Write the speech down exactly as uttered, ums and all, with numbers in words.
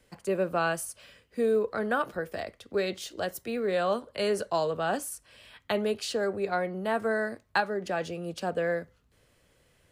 of us who are not perfect, which, let's be real, is all of us, and make sure we are never, ever judging each other.